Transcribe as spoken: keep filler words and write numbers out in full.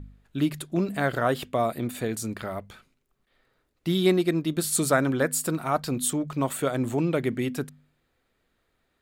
liegt unerreichbar im Felsengrab. Diejenigen, die bis zu seinem letzten Atemzug noch für ein Wunder gebetet